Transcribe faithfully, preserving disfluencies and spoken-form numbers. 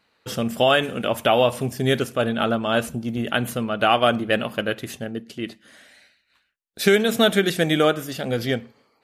schon freuen und auf Dauer funktioniert das bei den allermeisten. Die, die ein, zwei Mal da waren, die werden auch relativ schnell Mitglied. Schön ist natürlich, wenn die Leute sich engagieren.